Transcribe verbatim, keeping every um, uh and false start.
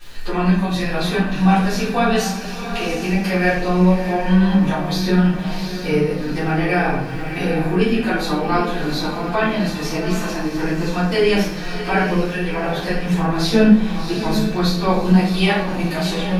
Tomando en consideración martes y jueves, que tiene que ver todo con la cuestión eh, de manera eh, jurídica, los abogados que nos acompañan, especialistas en diferentes materias, para poder llevar a usted información y, por supuesto, una guía en caso de